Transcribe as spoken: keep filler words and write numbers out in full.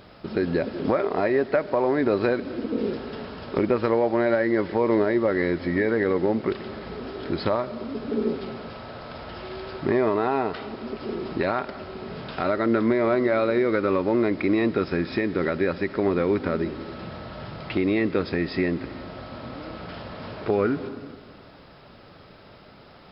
Entonces ya. Bueno, ahí está el palomito, hacer. Ahorita se lo voy a poner ahí en el foro, ahí, para que si quiere que lo compre. ¿Tú sabes? Mío, nada. Ya. Ahora cuando el mío venga, yo le digo que te lo pongan quinientos, seiscientos, que a ti así es como te gusta a ti. quinientos, seiscientos. Por...